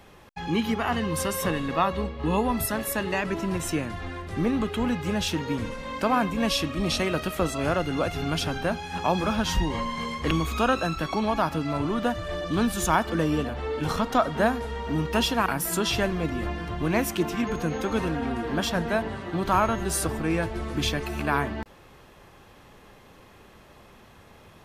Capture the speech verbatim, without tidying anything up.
نيجي بقى للمسلسل اللي بعده وهو مسلسل لعبة النسيان من بطولة دينا الشربيني. طبعا دينا الشربيني شايلة طفلة صغيرة دلوقتي في المشهد ده عمرها شهور، المفترض أن تكون وضعت المولودة منذ ساعات قليلة. الخطأ ده منتشر على السوشيال ميديا وناس كتير بتنتقد المشهد ده ومتعرض للسخرية بشكل عام.